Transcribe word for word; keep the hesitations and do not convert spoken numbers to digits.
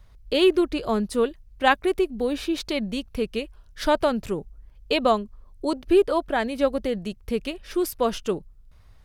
এই দুটি অঞ্চল প্রাকৃতিক বৈশিষ্ট্যের দিক থেকে স্বতন্ত্র এবং উদ্ভিদ ও প্রাণীজগতের দিক থেকে সুস্পষ্ট।